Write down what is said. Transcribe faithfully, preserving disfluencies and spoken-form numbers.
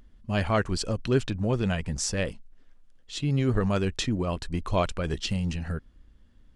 My heart was uplifted more than I can say. She knew her mother too well to be caught by the change in her.